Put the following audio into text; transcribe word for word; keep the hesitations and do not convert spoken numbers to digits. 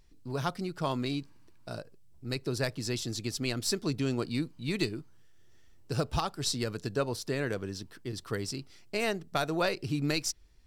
how can you call me, uh, make those accusations against me? I'm simply doing what you you do. The hypocrisy of it, the double standard of it is is crazy. And by the way, he makes